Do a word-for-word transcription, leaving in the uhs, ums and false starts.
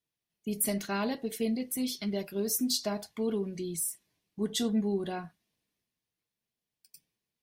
Die Zentrale befindet sich in der größten Stadt Burundis, Bujumbura.